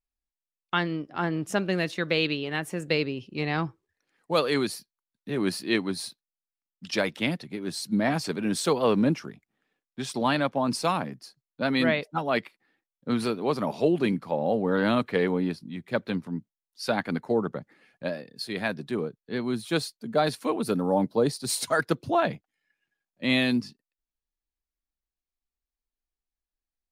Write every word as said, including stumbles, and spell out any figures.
on on something that's your baby, and that's his baby, you know? Well, it was it was it was gigantic. It was massive, and it was so elementary. Just line up on sides. I mean, right. It's not like it was a, it wasn't a holding call where okay, well you you kept him from sacking the quarterback, uh, so you had to do it. It was just the guy's foot was in the wrong place to start the play, and